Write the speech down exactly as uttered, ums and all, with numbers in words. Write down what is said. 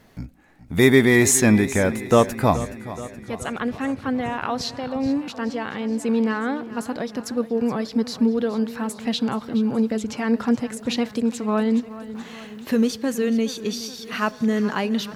w w w punkt syndicat punkt com. Jetzt am Anfang von der Ausstellung stand ja ein Seminar. Was hat euch dazu bewogen, euch mit Mode und Fast Fashion auch im universitären Kontext beschäftigen zu wollen? Für mich persönlich, ich habe ein eigenes